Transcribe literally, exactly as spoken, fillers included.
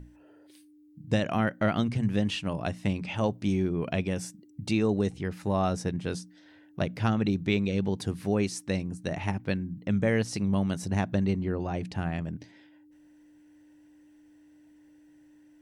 that are, are unconventional, I think, help you, I guess, deal with your flaws, and just like comedy being able to voice things that happened, embarrassing moments that happened in your lifetime. And